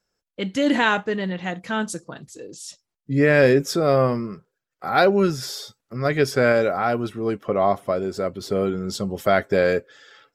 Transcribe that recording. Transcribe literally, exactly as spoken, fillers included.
it did happen and it had consequences. Yeah, it's um I was like I said, I was really put off by this episode, and the simple fact that